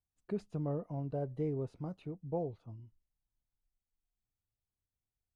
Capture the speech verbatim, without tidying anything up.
Customer on that day was Matthew Boulton.